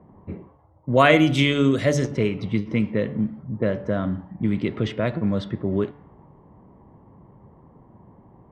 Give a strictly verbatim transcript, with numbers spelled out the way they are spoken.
Why did you hesitate? Did you think that that um, you would get pushed back, or most people would?